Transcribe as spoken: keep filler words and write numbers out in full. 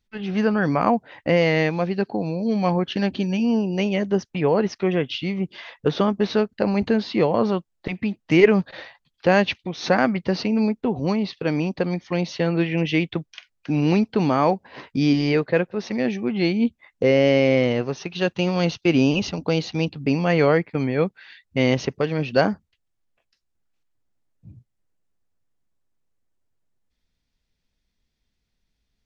de vida normal, é uma vida comum, uma rotina que nem, nem é das piores que eu já tive. Eu sou uma pessoa que tá muito ansiosa o tempo inteiro, tá, tipo, sabe, tá sendo muito ruim isso pra mim, tá me influenciando de um jeito muito mal, e eu quero que você me ajude aí. É, você que já tem uma experiência, um conhecimento bem maior que o meu, é, você pode me ajudar?